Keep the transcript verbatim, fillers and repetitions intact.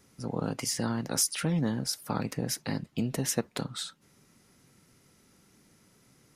They were designed as trainers, fighters, and interceptors.